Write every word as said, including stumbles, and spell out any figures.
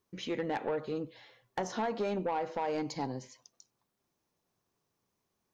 computer networking as high-gain Wi-Fi antennas.